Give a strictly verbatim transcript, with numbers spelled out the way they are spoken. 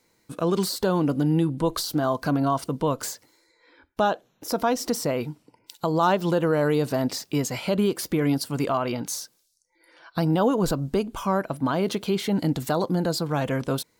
a little stoned on the new book smell coming off the books. But suffice to say, a live literary event is a heady experience for the audience. I know it was a big part of my education and development as a writer those